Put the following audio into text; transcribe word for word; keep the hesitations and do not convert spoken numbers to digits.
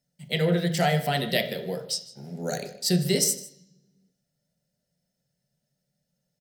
in order to try and find a deck that works. Right. So this